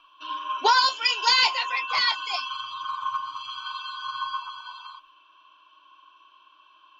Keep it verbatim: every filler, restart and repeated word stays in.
Wolverine glides are fantastic!